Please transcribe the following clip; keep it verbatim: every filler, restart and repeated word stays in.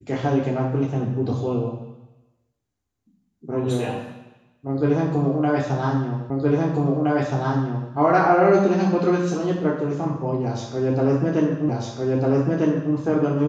queja de que no actualizan el puto juego. O Rollo, sea, lo actualizan como una vez al año. Lo actualizan como una vez al año. Ahora, ahora lo actualizan cuatro veces al año, pero actualizan pollas. Rollo, tal vez meten, rollo, tal vez meten un cerdo en